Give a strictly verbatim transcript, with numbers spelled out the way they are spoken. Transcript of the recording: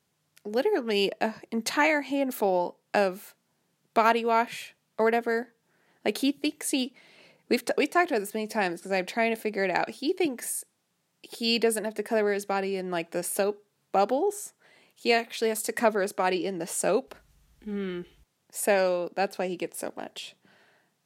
literally an entire handful of body wash or whatever. Like, he thinks he, we've, t- we've talked about this many times because I'm trying to figure it out. He thinks he doesn't have to cover his body in, like, the soap bubbles. He actually has to cover his body in the soap. Mm. So that's why he gets so much.